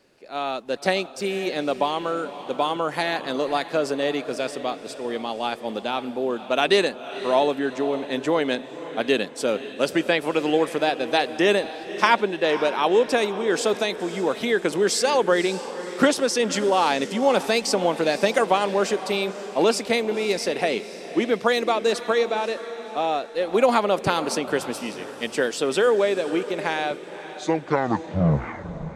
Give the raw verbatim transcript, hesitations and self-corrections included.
Uh, the tank tee and the bomber, the bomber hat, and look like Cousin Eddie, because that's about the story of my life on the diving board. But I didn't. For all of your joy, enjoyment, I didn't. So let's be thankful to the Lord for that, that that didn't happen today. But I will tell you, we are so thankful you are here, because we're celebrating Christmas in July. And if you want to thank someone for that, thank our Vine worship team. Alyssa came to me and said, hey, we've been praying about this, pray about it. Uh, we don't have enough time to sing Christmas music in church. So is there a way that we can have some kind of